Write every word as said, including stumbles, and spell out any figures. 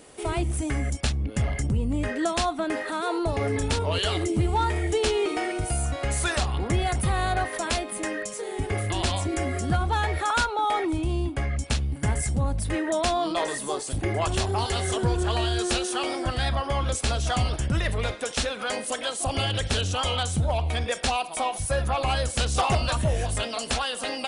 Fighting, we need love and harmony. Oh, yeah. We want peace. Yeah. We are tired of fighting. Uh-huh. Love and harmony, that's what we want. Lord is blessing. Watch out. All this brutalization will never rule this nation. Leave little children to get some education. Let's walk in the path of civilization. The forcing and fighting.